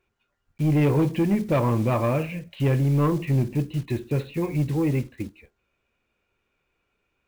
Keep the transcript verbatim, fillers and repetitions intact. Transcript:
Il est retenu par un barrage qui alimente une petite station hydroélectrique.